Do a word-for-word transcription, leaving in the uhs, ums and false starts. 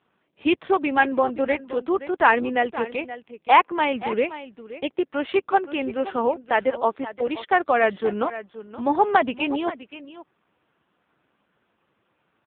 Heathrow বিমানবন্দরের চতুর্থ terminal থেকে এক মাইল দূরে একটি প্রশিক্ষণ কেন্দ্র সহ তাদের অফিস পরিষ্কার করার জন্য মোহাম্মদীকে নিয়োগ